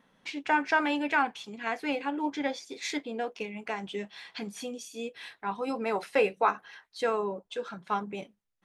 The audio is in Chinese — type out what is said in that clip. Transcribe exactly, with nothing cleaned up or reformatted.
是专专门一个这样的平台，所以它录制的视视频都给人感觉很清晰，然后又没有废话，就就很方便。